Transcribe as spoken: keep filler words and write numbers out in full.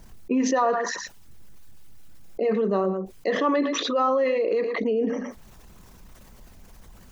Exato. É verdade. É, realmente Portugal é, é pequenino.